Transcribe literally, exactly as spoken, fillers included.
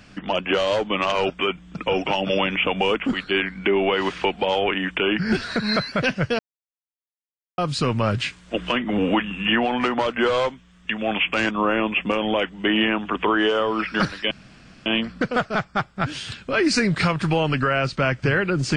my job, and I hope that Oklahoma wins so much we did do away with football at U T. So much. Well, think, would you want to do my job? You want to stand around smelling like B M for three hours during the game? Well, you seem comfortable on the grass back there. It doesn't seem